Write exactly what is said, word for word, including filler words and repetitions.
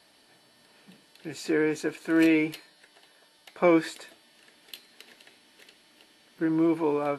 a series of three post removal of